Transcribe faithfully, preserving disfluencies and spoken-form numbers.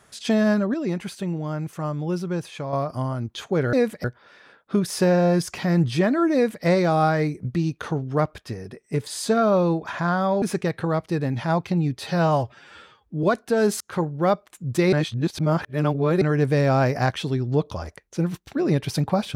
Question, a really interesting one from Elizabeth Shaw on Twitter, who says, can generative A I be corrupted? If so, how does it get corrupted, and how can you tell? What does corrupt data in a way generative A I actually look like? It's a really interesting question.